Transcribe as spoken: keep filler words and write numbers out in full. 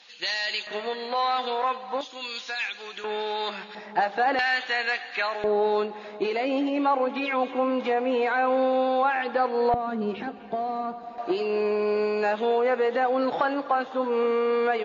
ذلكم الله ربكم فاعبدوه أفلا تذكرون إليه مرجعكم جميعا وعد الله حقا إنه يبدأ الخلق ثم